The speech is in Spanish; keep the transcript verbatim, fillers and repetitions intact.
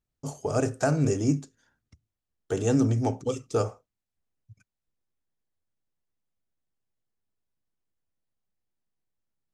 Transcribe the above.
Dos jugadores tan de elite peleando un mismo puesto.